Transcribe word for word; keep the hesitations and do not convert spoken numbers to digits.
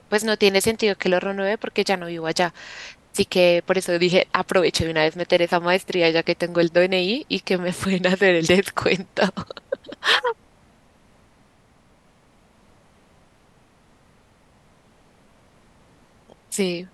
Pues no tiene sentido que lo renueve porque ya no vivo allá. Así que por eso dije, aprovecho de una vez meter esa maestría ya que tengo el D N I y que me pueden hacer el descuento. Sí.